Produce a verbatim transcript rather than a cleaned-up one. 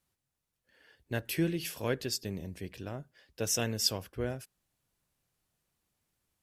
Natürlich freut es den Entwickler, dass seine Software